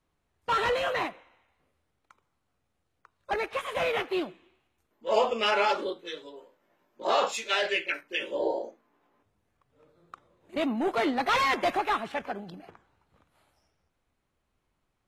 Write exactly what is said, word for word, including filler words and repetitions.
पागल नहीं हूं मैं, और मैं कैसे सही रहती हूँ? बहुत नाराज होते हो, बहुत शिकायतें करते हो। मेरे मुंह को लगाया, देखो क्या हशर करूंगी मैं।